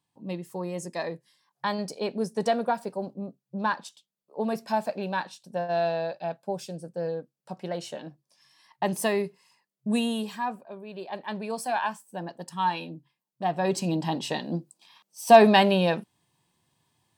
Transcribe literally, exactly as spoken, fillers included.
maybe four years ago. And it was the demographic matched, almost perfectly matched the uh, portions of the population. And so we have a really, and, and we also asked them at the time their voting intention. So many of